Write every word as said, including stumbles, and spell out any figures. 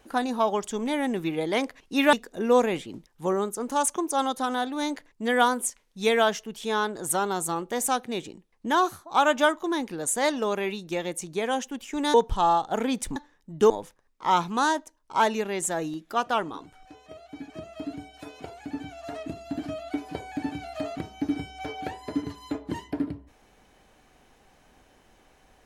Քանի հաղորդումները նվիրել ենք իրանիկ լոռերին, որոնց ընթացքում ծանոթանալու ենք նրանց երաժշտության զանազան տեսակներին: Նախ առաջարկում ենք լսել լոռերի գեղեցիկ երաժշտությունը օփա ռիթմով, դոմով, Ահմադ Ալիռեզայի կատարմամբ: